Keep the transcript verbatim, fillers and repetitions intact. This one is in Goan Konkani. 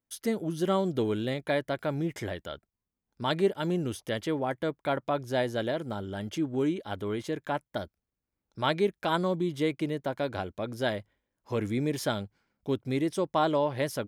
नुस्तें उजरावन दवरलें काय ताका मीठ लायतात. मागीर आमी नुस्त्याचें वांटप काडपाक जाय जाल्यार नाल्लांची वळी आदोळेचेर काततात. मागीर कांदो बी जें कितें ताका घालपाक जाय, हरवी मिरसांग, कोथमिरेचो पालो हें सग